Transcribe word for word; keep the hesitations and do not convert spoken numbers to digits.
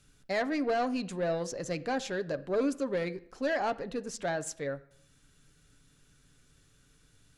Every well he drills is a gusher that blows the rig clear up into the stratosphere.